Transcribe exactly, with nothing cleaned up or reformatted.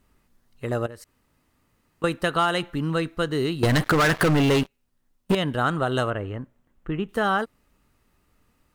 இளவரசி, வைத்த காலை பின் வைப்பது எனக்கு வழக்கமில்லை என்றான் வல்லவரையன். பிடித்தால்